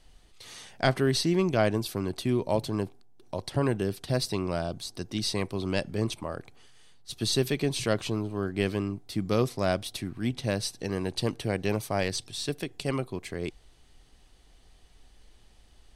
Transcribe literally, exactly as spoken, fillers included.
After receiving guidance from the two alternate, alternative testing labs that these samples met benchmark, specific instructions were given to both labs to retest in an attempt to identify a specific chemical trait